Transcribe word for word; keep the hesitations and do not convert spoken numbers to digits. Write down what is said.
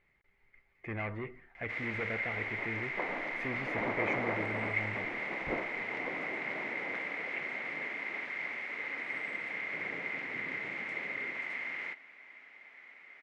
Thénardier, à qui les avatars étaient aisés, saisit cette occasion de devenir gendarme.